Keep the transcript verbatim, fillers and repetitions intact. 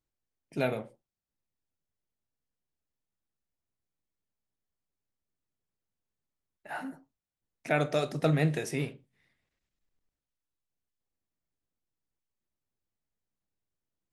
Claro. Ah, claro, to- totalmente, sí.